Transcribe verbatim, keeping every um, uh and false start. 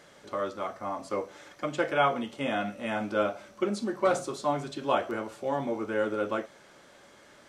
guitars dot com. So come check it out when you can, and uh, put in some requests of songs that you'd like. We have a forum over there that I'd like